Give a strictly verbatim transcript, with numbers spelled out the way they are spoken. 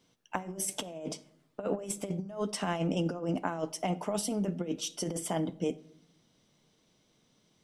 I was scared, but wasted no time in going out and crossing the bridge to the sandpit.